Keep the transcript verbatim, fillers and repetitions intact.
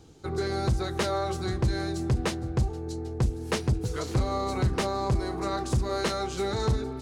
Каждый день, в которой главный враг своя жизнь.